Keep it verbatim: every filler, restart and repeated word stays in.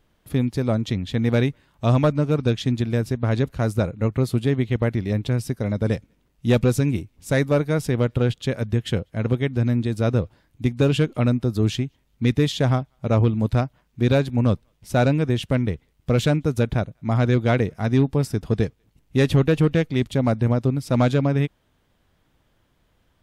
फिल्मचे launching शनिवारी अहमदनगर दक्षिण जिल्ह्याचे भाजप खासदार डॉक्टर सुजय विखे पाटील यांच्या हस्ते करण्यात आले. याप्रसंगी साई द्वारका सेवा ट्रस्टचे अध्यक्ष अॅडव्होकेट धनंजय जाधव, दिग्दर्शक अनंत जोशी, मितेश शहा, राहुल मुथा, विराज मुनोत, सारंग देशपांडे, प्रशांत जठार, महादेव गाडे आदी उपस्थित होते. या छोट्या छोट्या क्लिपच्या माध्यमातून समाजामध्ये